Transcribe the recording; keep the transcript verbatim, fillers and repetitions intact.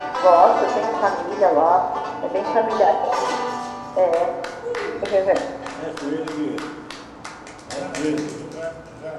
Gosto, eu tenho família lá, é bem familiar. É, quer ver? É,